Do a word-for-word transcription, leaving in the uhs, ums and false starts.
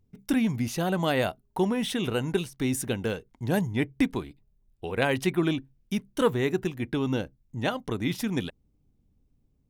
ഇത്രയും വിശാലമായ commercial rental space കണ്ട് ഞാൻ ഞെട്ടിപ്പോയി. ഒരാഴ്ചയ്ക്കുള്ളിൽ ഇത്ര വേഗത്തിൽ കിട്ടുമെന്ന് ഞാൻ പ്രതീക്ഷിച്ചിരുന്നില്ല!